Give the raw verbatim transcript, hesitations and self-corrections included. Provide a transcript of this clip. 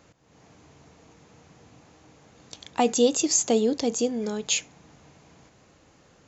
а дети встают один ночь